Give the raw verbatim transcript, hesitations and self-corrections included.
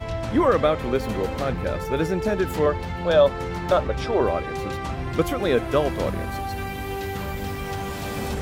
You are about to listen to a podcast that is intended for, well, not mature audiences, but certainly adult audiences.